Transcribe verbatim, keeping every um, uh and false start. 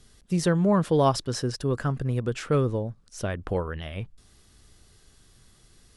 These are mournful auspices to accompany a betrothal, sighed poor Renee.